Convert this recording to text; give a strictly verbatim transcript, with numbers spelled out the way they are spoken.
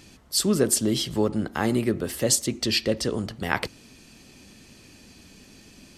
Zusätzlich wurden einige befestigte Städte und Märkte